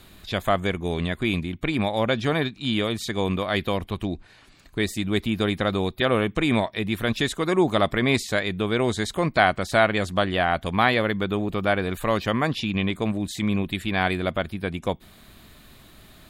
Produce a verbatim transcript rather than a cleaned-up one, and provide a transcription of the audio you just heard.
ci fa vergogna. Quindi il primo ho ragione io e il secondo hai torto tu. Questi due titoli tradotti. Allora, il primo è di Francesco De Luca, la premessa è doverosa e scontata, Sarri ha sbagliato, mai avrebbe dovuto dare del frocio a Mancini nei convulsi minuti finali della partita di Coppa